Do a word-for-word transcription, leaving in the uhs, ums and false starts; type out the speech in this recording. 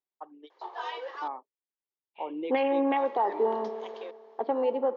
अब नेक्स्ट हाँ और नेक्स्ट नहीं मैं बताती हूँ। अच्छा मेरी बात